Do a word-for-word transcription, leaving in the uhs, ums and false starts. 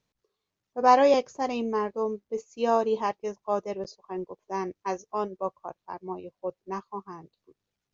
و برای اکثر این مردم بسیاری هرگز قادر به سخن گفتن از آن با کارفرمای خود نخواهند بود.